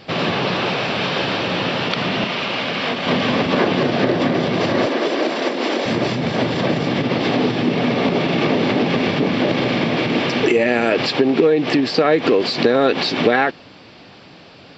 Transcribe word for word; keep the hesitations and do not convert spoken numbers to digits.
Yeah, it's been going through cycles. Now it's back